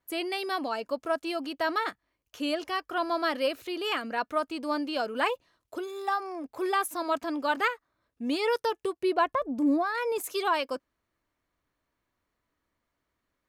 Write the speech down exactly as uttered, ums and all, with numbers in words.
चेन्नईमा भएको प्रतियोगितामा खेलका क्रममा रेफ्रीले हाम्रा प्रतिद्वन्द्वीहरूलाई खुल्लमखुल्ला समर्थन गर्दा मेरो त टुप्पीबाट धुवाँ निस्किरहेको थियो।